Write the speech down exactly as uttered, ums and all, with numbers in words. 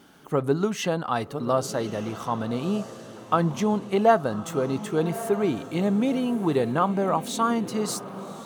Revolution Ayatollah Sayyid Ali Khamenei on June eleventh, twenty twenty-three, in a meeting with a number of scientists